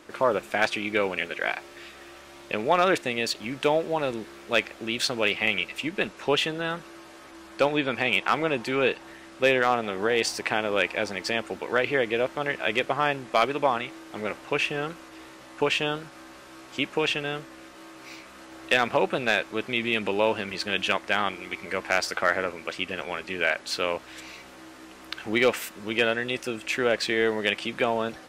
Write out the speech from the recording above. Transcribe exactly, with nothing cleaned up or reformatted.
your car, the faster you go when you're in the draft. And one other thing is, you don't want to like leave somebody hanging. If you've been pushing them, don't leave them hanging. I'm going to do it later on in the race to kind of like as an example, but right here I get up under, I get behind Bobby Labonte. I'm going to push him, push him, keep pushing him, and I'm hoping that with me being below him, he's going to jump down and we can go past the car ahead of him, but he didn't want to do that. So we go, we get underneath the Truex here, and we're going to keep going.